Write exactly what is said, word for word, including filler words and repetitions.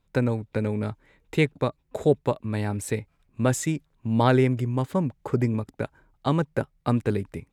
ꯇꯅꯧ ꯇꯅꯧꯅ ꯊꯦꯛꯄ ꯈꯣꯞꯄ ꯃꯌꯥꯝꯁꯦ ꯃꯁꯤ ꯃꯥꯂꯦꯝꯒꯤ ꯃꯐꯝ ꯈꯨꯗꯤꯡꯃꯛꯇ ꯑꯃꯠꯇ ꯑꯝꯇ ꯂꯩꯇꯦ꯫